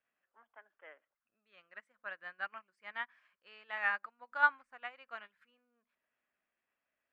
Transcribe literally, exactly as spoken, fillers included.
¿Cómo están ustedes? Bien, gracias por atendernos, Luciana. Eh, la convocábamos al aire con el fin